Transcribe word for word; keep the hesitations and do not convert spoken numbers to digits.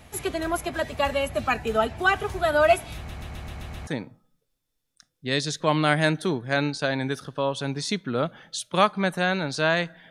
Es que tenemos que platicar de este partido. Hay cuatro jugadores. Jezus kwam naar hen toe. Hen zijn in dit geval zijn discipelen. Sprak met hen en zei...